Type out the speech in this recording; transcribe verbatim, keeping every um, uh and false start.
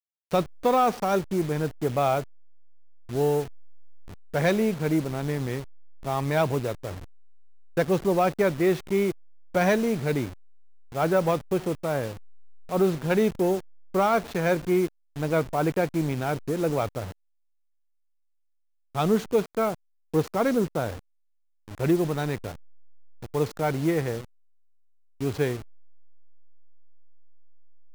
सत्रह साल की मेहनत के बाद वो पहली घड़ी बनाने में कामयाब हो जाता है। चेकोस्लोवाकिया देश की पहली घड़ी, राजा बहुत खुश होता है और उस घड़ी को प्राग शहर की नगर पालिका की मीनार से लगवाता है। हानुश को इसका पुरस्कार ही मिलता है घड़ी को बनाने का। तो पुरस्कार ये है कि उसे